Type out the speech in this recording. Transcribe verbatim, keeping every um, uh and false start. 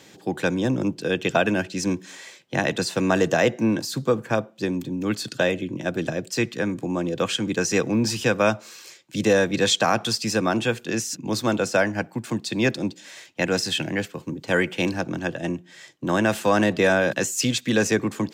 proklamieren. Und äh, gerade nach diesem ja etwas vermaledeiten Supercup, dem, dem null zu drei gegen R B Leipzig, ähm, wo man ja doch schon wieder sehr unsicher war, wie der, wie der Status dieser Mannschaft ist, muss man das sagen, hat gut funktioniert. Und ja, du hast es schon angesprochen, mit Harry Kane hat man halt einen Neuner vorne, der als Zielspieler sehr gut funktioniert.